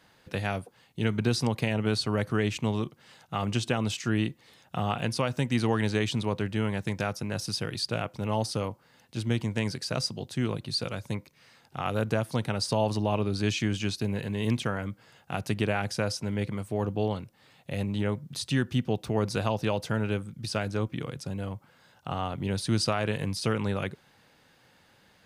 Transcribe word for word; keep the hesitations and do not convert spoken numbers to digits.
They have, you know, medicinal cannabis or recreational um, just down the street. Uh, and so I think these organizations, what they're doing, I think that's a necessary step. And then also just making things accessible too, like you said. I think uh, that definitely kind of solves a lot of those issues just in the, in the interim uh, to get access and then make them affordable and, and, you know, steer people towards a healthy alternative besides opioids. I know, um, you know, suicide and certainly like